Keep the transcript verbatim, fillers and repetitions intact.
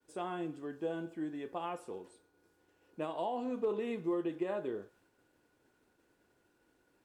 signs were done through the apostles. Now all who believed were together